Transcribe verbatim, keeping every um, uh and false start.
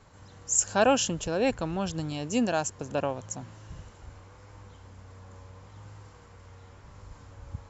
с хорошим человеком можно не один раз поздороваться